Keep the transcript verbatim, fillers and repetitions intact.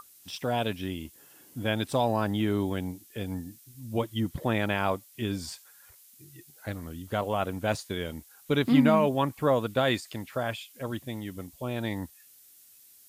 strategy, then it's all on you, and and what you plan out is, I don't know, you've got a lot invested in. But if you mm-hmm. know one throw of the dice can trash everything you've been planning,